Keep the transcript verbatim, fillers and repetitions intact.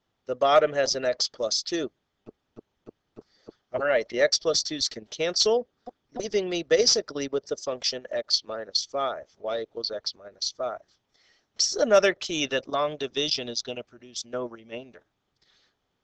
The bottom has an x plus two. All right, the x plus twos can cancel, leaving me basically with the function x minus five, y equals x minus five. This is another key that long division is going to produce no remainder.